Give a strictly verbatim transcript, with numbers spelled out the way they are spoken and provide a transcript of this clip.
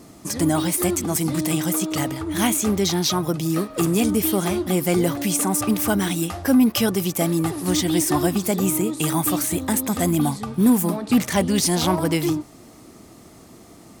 Tenant recette dans une bouteille recyclable. Racines de gingembre bio et miel des forêts révèlent leur puissance une fois mariés. Comme une cure de vitamines, vos cheveux sont revitalisés et renforcés instantanément. Nouveau, ultra douce gingembre de vie.